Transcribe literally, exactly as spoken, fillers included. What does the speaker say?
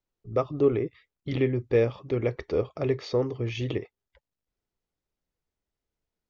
Bardolé, il est le père de l'acteur Alexandre Gillet.